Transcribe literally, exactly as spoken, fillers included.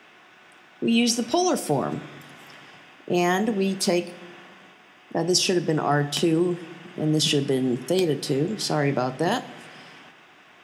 we use the polar form. And we take, now this should have been R two, and this should have been theta two. Sorry about that.